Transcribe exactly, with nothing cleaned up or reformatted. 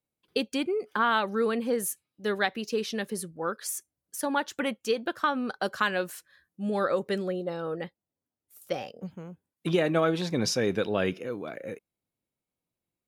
it didn't uh, ruin his the reputation of his works so much, but it did become a kind of more openly known thing. Mm-hmm. Yeah, no, I was just going to say that, like,